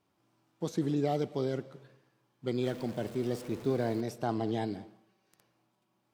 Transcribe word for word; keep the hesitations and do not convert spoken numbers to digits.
posibilidad de poder venir a compartir la Escritura en esta mañana.